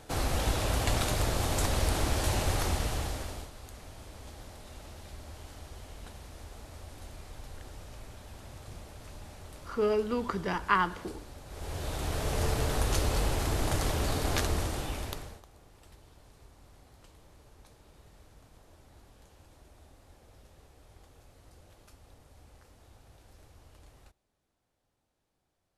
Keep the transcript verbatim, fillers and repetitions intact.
和 Look 的 up。